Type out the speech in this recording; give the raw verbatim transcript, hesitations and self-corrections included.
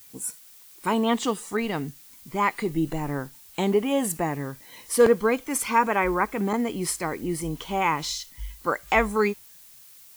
Financial freedom, that could be better. And it is better. So to break this habit, I recommend that you start using cash for every